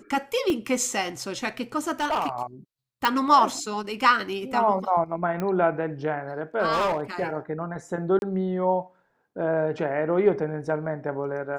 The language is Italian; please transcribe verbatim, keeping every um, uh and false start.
Cattivi in che senso? Cioè, che cosa t'ha- che- No, t'hanno eh, morso dei cani? T'hanno... no, mo- no, no, mai nulla del genere, Ah, però è ok. chiaro che non essendo il mio, eh, cioè ero io tendenzialmente a voler